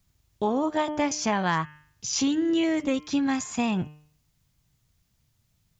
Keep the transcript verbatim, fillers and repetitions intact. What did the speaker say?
大型車は進入できません。